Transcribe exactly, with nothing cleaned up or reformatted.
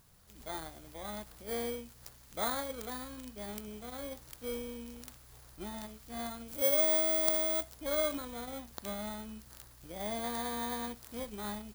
by the sea, by land and by sea. I can get to my loved one, get to my